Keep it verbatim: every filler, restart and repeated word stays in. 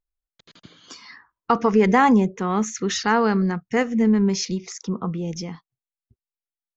"Opowiadanie to słyszałem na pewnym myśliwskim obiedzie."